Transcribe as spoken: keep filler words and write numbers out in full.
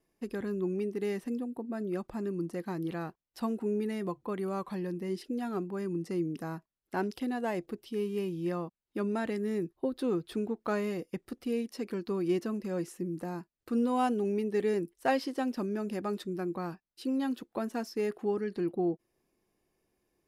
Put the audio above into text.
해결은 농민들의 생존권만 위협하는 문제가 아니라 전 국민의 먹거리와 관련된 식량 안보의 문제입니다. 남캐나다 에프티에이에 이어 연말에는 호주, 중국과의 에프티에이 체결도 예정되어 있습니다. 분노한 농민들은 쌀 시장 전면 개방 중단과 식량 주권 사수의 구호를 들고